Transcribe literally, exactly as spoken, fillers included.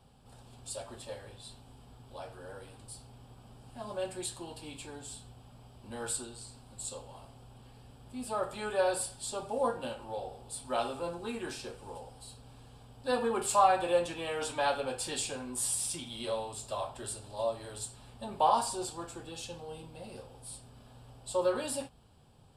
secretaries, librarians, elementary school teachers, nurses, and so on. These are viewed as subordinate roles rather than leadership roles. Then we would find that engineers, mathematicians, C E Os, doctors, and lawyers, and bosses were traditionally males. So there is a